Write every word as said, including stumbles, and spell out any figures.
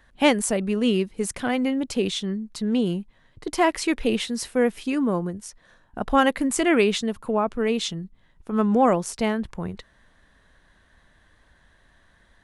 Hence, I believe, his kind invitation to me to tax your patience for a few moments upon a consideration of cooperation from a moral standpoint.